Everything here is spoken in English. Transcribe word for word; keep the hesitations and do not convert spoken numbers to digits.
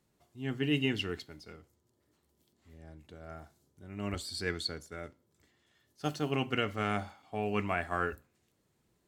You know, video games are expensive. And uh, I don't know what else to say besides that. It's left a little bit of a hole in my heart